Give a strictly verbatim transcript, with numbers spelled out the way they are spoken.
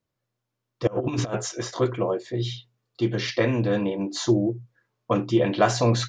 Der Umsatz ist rückläufig, die Bestände nehmen zu und die Entlassungsquote